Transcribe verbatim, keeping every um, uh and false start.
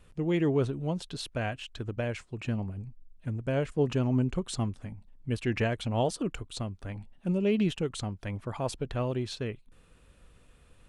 The waiter was at once dispatched to the bashful gentleman, and the bashful gentleman took something. Mister Jackson also took something, and the ladies took something for hospitality's sake.